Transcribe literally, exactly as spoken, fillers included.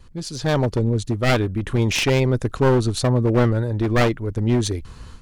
Missus Hamilton was divided between shame at the clothes of some of the women and delight with the music.